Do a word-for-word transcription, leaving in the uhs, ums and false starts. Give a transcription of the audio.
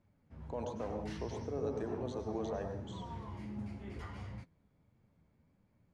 Consta d'un sostre de teules a dues aigües.